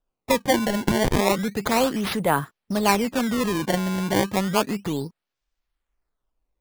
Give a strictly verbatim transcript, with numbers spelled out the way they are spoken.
Pretendent mereka di P K I sudah melarikan diri dan meninggalkan bot itu.